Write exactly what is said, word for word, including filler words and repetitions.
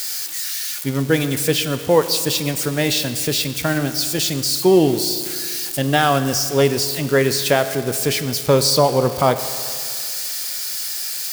We've been bringing you fishing reports, fishing information, fishing tournaments, fishing schools, and now in this latest and greatest chapter, the Fisherman's Post Saltwater Podcast.